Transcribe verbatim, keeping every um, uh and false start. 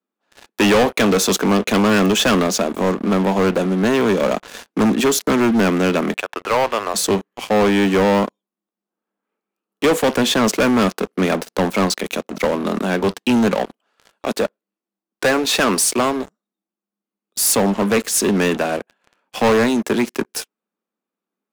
bejakande så ska man, kan man ändå känna så här, var, men vad har det där med mig att göra? Men just när du nämner det där med katedralerna så har ju jag jag har fått en känsla i mötet med de franska katedralerna när jag gått in i dem. Att jag, den känslan som har växt i mig där har jag inte riktigt